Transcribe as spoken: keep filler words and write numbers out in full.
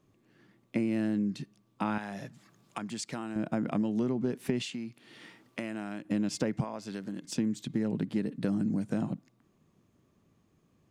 and I, I'm just kind of, I'm, I'm a little bit fishy, and I, and I stay positive, and it seems to be able to get it done without